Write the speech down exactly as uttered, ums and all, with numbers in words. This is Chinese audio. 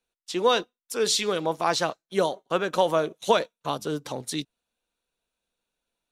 请问这个新闻有没有发酵？有，会不会扣分？会。好，这是统计。